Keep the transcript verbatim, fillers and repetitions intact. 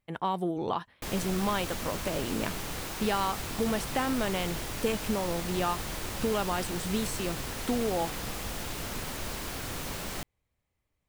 avulla esim. Maitoproteiinia. Ja mun mielestä tämmöinen teknologia, tulevaisuusvisio tuo